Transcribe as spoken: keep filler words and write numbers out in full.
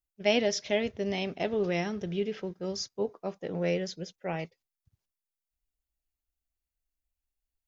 Vedas carried the name everywhere the beautiful girls spoke of the invaders with pride.